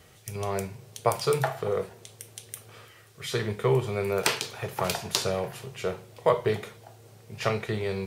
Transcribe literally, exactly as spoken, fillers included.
inline button for receiving calls, and then the headphones themselves, which are quite big and chunky and